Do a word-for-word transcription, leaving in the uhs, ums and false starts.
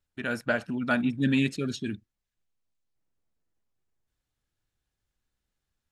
Biraz belki buradan izlemeye çalışırım.